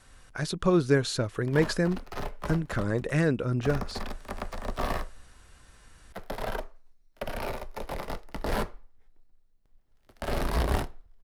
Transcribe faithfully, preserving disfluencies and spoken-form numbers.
I suppose their suffering makes them unkind and unjust.